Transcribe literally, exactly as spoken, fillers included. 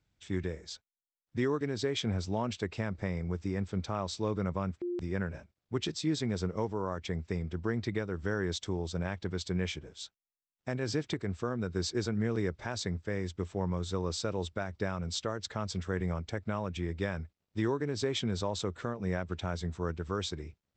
few days. The organization has launched a campaign with the infantile slogan of Unf the Internet, which it's using as an overarching theme to bring together various tools and activist initiatives. And as if to confirm that this isn't merely a passing phase before Mozilla settles back down and starts concentrating on technology again, the organization is also currently advertising for a diversity,